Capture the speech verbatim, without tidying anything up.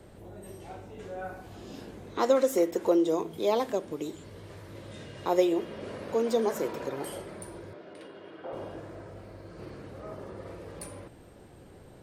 அதோடு சேர்த்து கொஞ்சம் ஏலக்காய் பொடி, அதையும் கொஞ்சமாக சேர்த்துக்கிறோம்.